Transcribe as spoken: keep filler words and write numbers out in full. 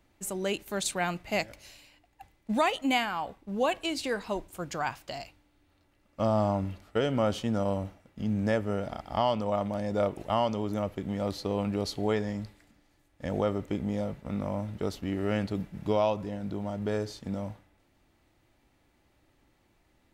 It's a late first round pick. Yeah. Right now, what is your hope for draft day? Um, pretty much, you know, you never, I don't know where I'm going to end up. I don't know who's going to pick me up, so I'm just waiting. And whoever pick me up, you know, just be ready to go out there and do my best, you know.